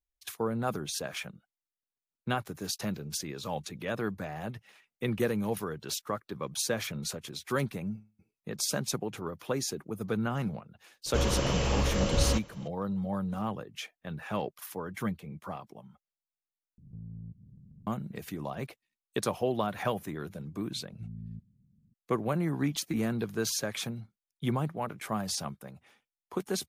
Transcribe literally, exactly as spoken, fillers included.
for another session. Not that this tendency is altogether bad. In getting over a destructive obsession such as drinking, it's sensible to replace it with a benign one, such as a compulsion to seek more and more knowledge and help for a drinking problem. If you like, it's a whole lot healthier than boozing. But when you reach the end of this section, you might want to try something. Put this